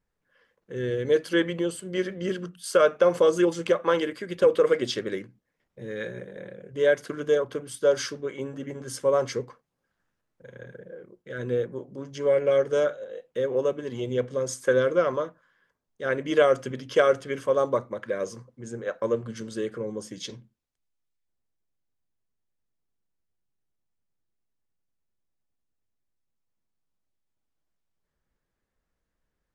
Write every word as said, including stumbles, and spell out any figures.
E, metroya biniyorsun, bir, bir buçuk saatten fazla yolculuk yapman gerekiyor ki ta o tarafa geçebileyim. E, diğer türlü de otobüsler şu bu indi bindisi falan çok. E, yani bu, bu civarlarda ev olabilir yeni yapılan sitelerde ama yani bir artı bir, iki artı bir falan bakmak lazım. Bizim alım gücümüze yakın olması için.